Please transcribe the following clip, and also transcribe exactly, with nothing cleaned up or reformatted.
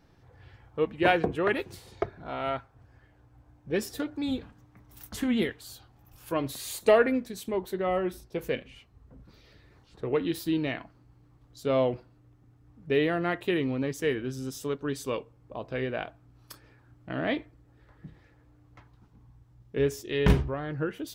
Hope you guys enjoyed it. Uh, this took me two years from starting to smoke cigars to finish to what you see now. So they are not kidding when they say that this is a slippery slope. I'll tell you that. All right. This is Brian Hirschis.